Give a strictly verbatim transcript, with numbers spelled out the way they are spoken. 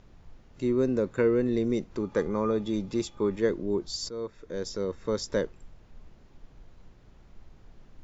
Given the current limit to technology, this project would serve as a first step.